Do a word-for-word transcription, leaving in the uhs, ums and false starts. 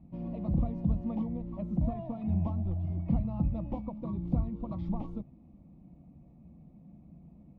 Ey, was weißt du, was mein Junge? Es ist Zeit für einen Wandel. Keiner hat mehr Bock auf deine Zeilen voller Schwachsinn.